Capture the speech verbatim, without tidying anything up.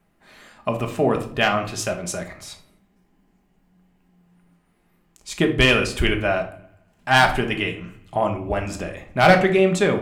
of the fourth down to seven seconds. Skip Bayless tweeted that after the game on Wednesday, not after game two.